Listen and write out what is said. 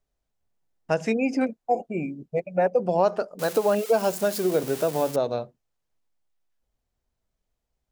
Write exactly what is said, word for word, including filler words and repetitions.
हंसी नहीं छूटी आपकी। मैं मैं तो बहुत मैं तो वहीं पे हंसना शुरू कर देता बहुत ज्यादा।